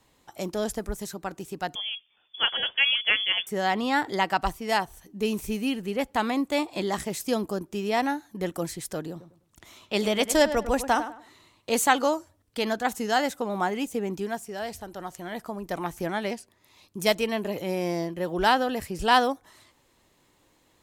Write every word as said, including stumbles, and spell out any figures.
en todo este proceso participativo de ciudadanía la capacidad de incidir directamente en la gestión cotidiana del consistorio. El derecho de propuesta es algo que en otras ciudades como Madrid y veintiuna ciudades, tanto nacionales como internacionales, ya tienen eh, regulado, legislado.